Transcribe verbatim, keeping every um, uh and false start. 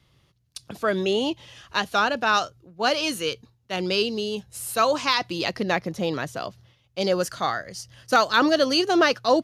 For me, I thought about what is it that made me so happy I could not contain myself. And it was cars. So I'm going to leave the mic open